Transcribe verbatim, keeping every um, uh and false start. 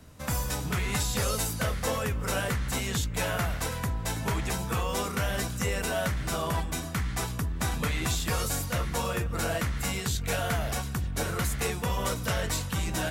Мы еще с тобой, братишка, будем в городе родном. Мы еще с тобой, братишка, русской водочки